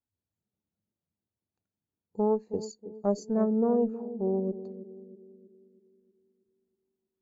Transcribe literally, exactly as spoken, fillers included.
офис основной вход